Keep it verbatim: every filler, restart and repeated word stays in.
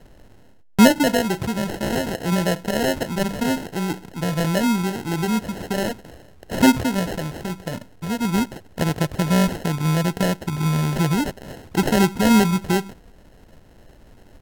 Note Madame le Préventeur, Nadateur, Danseuse, Davanam, le bénéficiaire, Sainte-Prévention, Sainte-Sainte, juridique, avec la présence d'une avocate et d'une juriste, et faire les plans médicaux.